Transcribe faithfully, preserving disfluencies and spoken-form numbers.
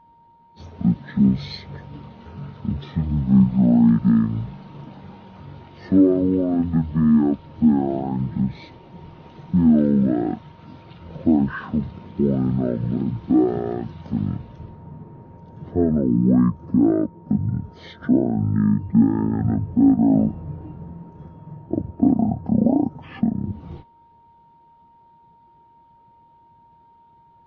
just invigorating. So I wanted to be up there and just feel that pressure point on my back and kind of wake up and start a new day in a better, a better direction.